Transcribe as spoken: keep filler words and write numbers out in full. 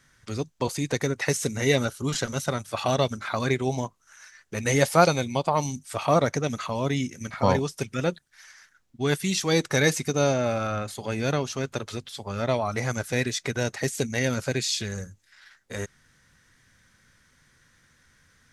بيضات بسيطة كده تحس إن هي مفروشة مثلا في حارة من حواري روما، لأن هي فعلا المطعم في حارة كده من حواري من حواري اه. وسط البلد. وفي شوية كراسي كده صغيرة وشوية ترابيزات صغيرة وعليها مفارش كده، تحس إن هي مفارش